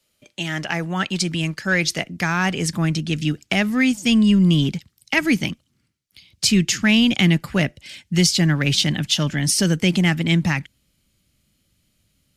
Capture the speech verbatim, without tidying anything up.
And I want you to be encouraged that God is going to give you everything you need, everything, to train and equip this generation of children so that they can have an impact.